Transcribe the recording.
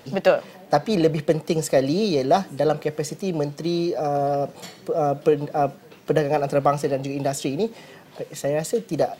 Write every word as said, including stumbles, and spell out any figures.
Betul. Tapi lebih penting sekali ialah dalam kapasiti Menteri uh, uh, per, uh, Perdagangan Antarabangsa dan juga Industri ini, saya rasa tidak